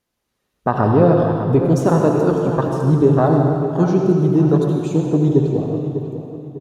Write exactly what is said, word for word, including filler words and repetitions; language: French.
Par ailleurs, des conservateurs du Parti libéral rejetaient l'idée d'instruction obligatoire.